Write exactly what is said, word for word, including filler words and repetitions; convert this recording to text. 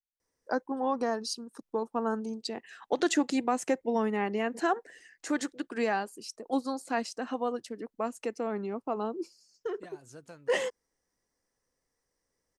Aklıma o geldi şimdi futbol falan deyince. O da çok iyi basketbol oynardı. Yani tam çocukluk rüyası işte. Uzun saçlı havalı çocuk basket oynuyor falan. Ya zaten